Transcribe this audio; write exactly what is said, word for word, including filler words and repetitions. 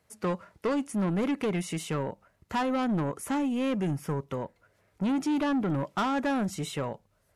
とドイツのメルケル首相、台湾の蔡英文総統、ニュージーランドのアーダーン首相、